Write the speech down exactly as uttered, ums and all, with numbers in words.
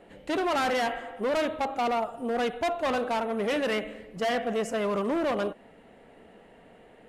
ತಿರುಮಲಾರ್ಯ ನೂರ ಇಪ್ಪತ್ತಾಲ ನೂರ ಇಪ್ಪತ್ತು ಅಲಂಕಾರಗಳನ್ನು ಹೇಳಿದರೆ ಜಯಪ್ಪ ದೇಸಾಯಿ ಅವರು ನೂರು ಅಲಂಕಾರ